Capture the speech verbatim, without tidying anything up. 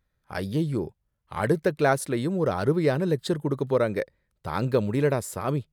அய்யய்யோ! அடுத்த கிளாஸ்லயும் ஒரு அறுவையான லெக்ச்சர் குடுக்கப் போறாங்க, தாங்க முடியலடா சாமி!